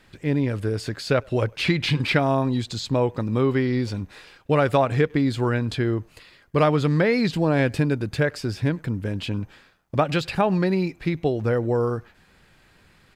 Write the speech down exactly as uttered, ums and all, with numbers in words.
any of this except what Cheech and Chong used to smoke on the movies and what I thought hippies were into. But I was amazed when I attended the Texas Hemp Convention about just how many people there were